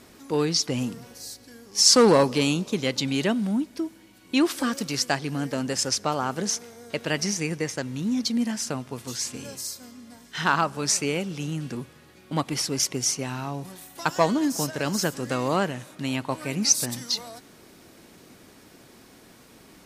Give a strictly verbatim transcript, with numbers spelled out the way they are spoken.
Pois bem, sou alguém que lhe admira muito e o fato de estar lhe mandando essas palavras é para dizer dessa minha admiração por você. Ah, você é lindo, uma pessoa especial, a qual não encontramos a toda hora, nem a qualquer instante.